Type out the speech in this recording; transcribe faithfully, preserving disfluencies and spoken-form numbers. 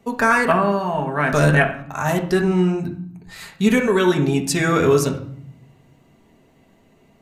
guide. Oh, right. But yeah. I didn't... You didn't really need to. It was an